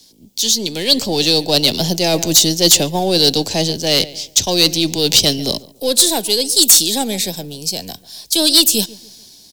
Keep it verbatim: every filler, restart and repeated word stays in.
就是你们认可我这个观点吗？他第二部其实在全方位的都开始在超越第一部的片子。我至少觉得议题上面是很明显的，就议题